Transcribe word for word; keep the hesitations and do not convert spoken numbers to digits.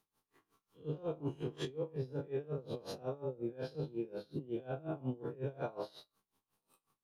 La construcció és de pedres alçades de diverses mides, lligada amb morter de calç.